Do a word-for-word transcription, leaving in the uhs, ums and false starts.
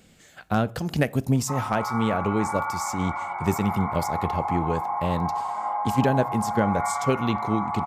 Uh, come connect with me, say hi to me. I'd always love to see if there's anything else I could help you with. And if you don't have Instagram, that's totally cool. You could